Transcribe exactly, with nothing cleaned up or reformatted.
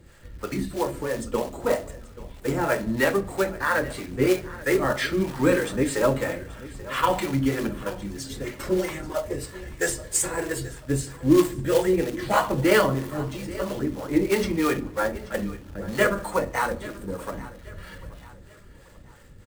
But these four friends don't quit. They have a never quit attitude. They they are true gritters. And they say, okay, how can we get him in front of Jesus? So they pull him up this, this side of this, this roof building, and they drop him down in front of Jesus. Unbelievable. In, ingenuity, right? I knew it. A never quit attitude for their friend.